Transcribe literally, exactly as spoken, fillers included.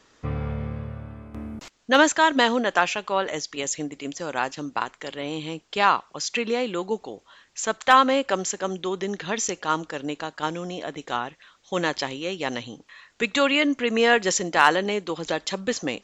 नमस्कार, मैं हूं नताशा कौल एसबीएस हिंदी टीम से और आज हम बात कर रहे हैं क्या ऑस्ट्रेलियाई लोगों को सप्ताह में कम से कम दो दिन घर से काम करने का कानूनी अधिकार होना चाहिए या नहीं। विक्टोरियन प्रीमियर जसिंटा आर्डर्न ने दो हज़ार छब्बीस में